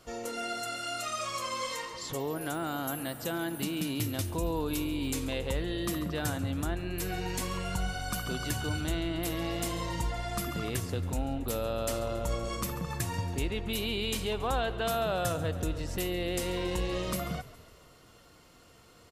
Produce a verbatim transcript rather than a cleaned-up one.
सोना न चांदी न कोई महल जाने मन, तुझको मैं दे सकूँगा। फिर भी ये वादा है तुझसे,